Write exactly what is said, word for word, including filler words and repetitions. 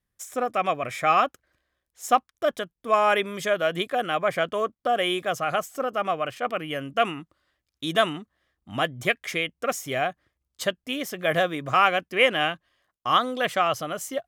सहस्रतमवर्षात् सप्तचत्वारिंशदधिकनवशतोत्तरैकसहस्रतमवर्षपर्यन्तम् इदं मध्यक्षेत्रस्य छत्तीसगढविभागत्वेन आङ्ग्लशासनस्य